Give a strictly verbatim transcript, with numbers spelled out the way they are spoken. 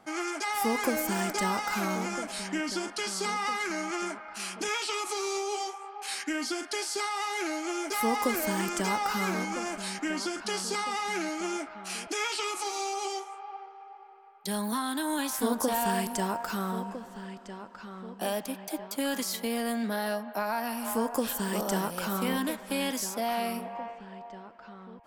Vocalfy dot com. Is it desire? Deja vu. Is it desire? Vocalfy dot com. Is it desire? Deja vu. Don't wanna waste no time. Vocalfy dot com. Addicted to this feeling my own eye. Vocalfy dot com. If you're not here to stay,